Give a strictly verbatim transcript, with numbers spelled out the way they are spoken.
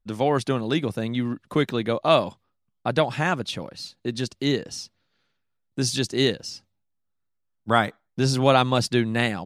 divorce, doing a legal thing, you quickly go, oh, I don't have a choice. It just is. This just is. Right. This is what I must do now.